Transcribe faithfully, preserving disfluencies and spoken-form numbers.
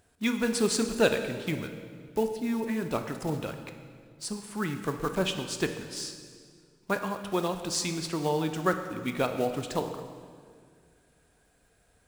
You've been so sympathetic and human, both you and Doctor Thorndyke, so free from professional stiffness. My aunt went off to see Mister Lawley directly we got Walter's telegram.